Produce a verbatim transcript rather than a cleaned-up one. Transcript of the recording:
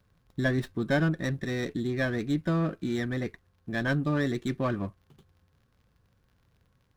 La disputaron entre Liga de Quito y Emelec, ganando el equipo albo.